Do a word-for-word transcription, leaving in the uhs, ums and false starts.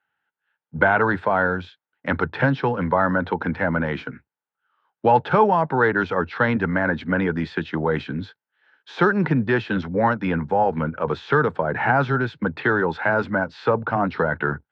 battery fires, and potential environmental contamination. While tow operators are trained to manage many of these situations, certain conditions warrant the involvement of a certified hazardous materials hazmat subcontractor